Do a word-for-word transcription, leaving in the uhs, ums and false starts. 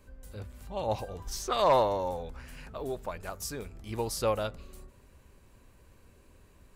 False. So, uh, we'll find out soon. Evil Soda